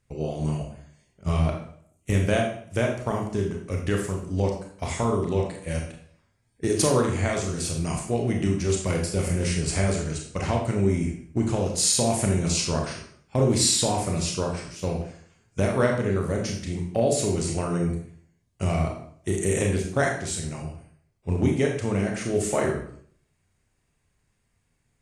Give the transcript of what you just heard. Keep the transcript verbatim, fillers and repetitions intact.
we'll all know. Uh, and that, that prompted a different look, a harder look at, it's already hazardous enough. What we do just by its definition is hazardous, but how can we, we call it softening a structure. How do we soften a structure? So that rapid intervention team also is learning uh, and is practicing now. When we get to an actual fire,